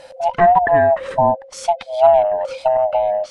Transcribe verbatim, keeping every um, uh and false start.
The outcome for sex union with human beings.